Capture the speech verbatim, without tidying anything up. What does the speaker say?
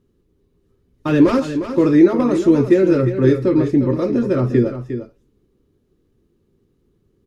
Además, coordinaba las subvenciones de los proyectos más importantes de la ciudad.